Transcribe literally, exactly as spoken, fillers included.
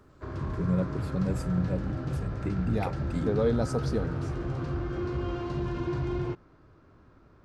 Primera persona singular presente indicativo. Ya, te doy las opciones.